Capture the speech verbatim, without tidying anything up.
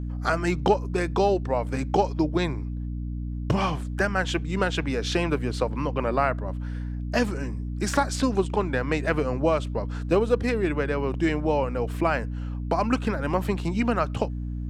and they got their goal, bruv. They got the win, bruv. That man should, you man should be ashamed of yourself. I'm not gonna lie, bruv. Everton, it's like Silva's gone there and made Everton worse, bruv. There was a period where they were doing well and they were flying, but I'm looking at them, I'm thinking, you men are top